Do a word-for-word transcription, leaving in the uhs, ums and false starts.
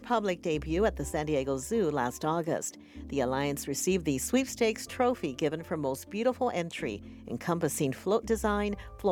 public debut at the San Diego Zoo last August. The Alliance received the Sweepstakes Trophy given for most beautiful entry, encompassing float design,